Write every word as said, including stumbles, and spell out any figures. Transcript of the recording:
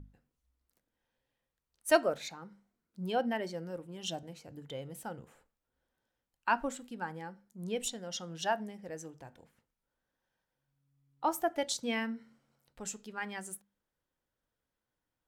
Co gorsza, nie odnaleziono również żadnych śladów Jamesonów, a poszukiwania nie przynoszą żadnych rezultatów. Ostatecznie poszukiwania zostały